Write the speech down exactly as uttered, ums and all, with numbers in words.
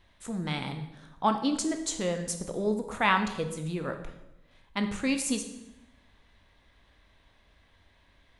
man on intimate terms with all the crowned heads of Europe, and proves his